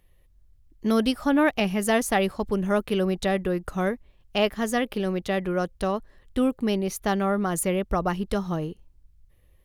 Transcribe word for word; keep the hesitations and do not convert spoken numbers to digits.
নদীখনৰ এহেজাৰ চাৰি শ পোন্ধৰ কিলোমিটাৰ দৈৰ্ঘ্যৰ এক হাজাৰ কিলোমিটাৰ দূৰত্ব তুৰ্কমেনিস্তানৰ মাজেৰে প্ৰৱাহিত হয়।